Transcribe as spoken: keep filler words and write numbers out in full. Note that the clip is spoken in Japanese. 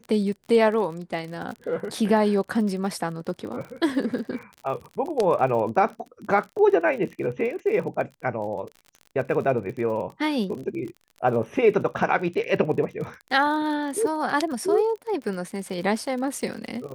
って言ってやろうみたいな気概を感じました、あの時は。あ僕もあの 学, 学校じゃないんですけど、先生ほかあのやったことあるんですよ。はい。その時あの生徒と絡みてーと思ってましたよ。ああ、そう、あ、でもそういうタイプの先生いらっしゃいますよね。